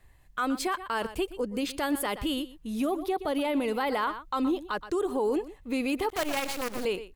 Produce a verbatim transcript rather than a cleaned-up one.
आमच्या आर्थिक उद्दिष्टांसाठी योग्य पर्याय मिळवायला आम्ही आतुर होऊन विविध पर्याय शोधले.